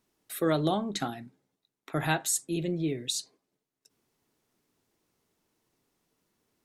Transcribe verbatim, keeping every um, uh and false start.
For a long time, perhaps even years.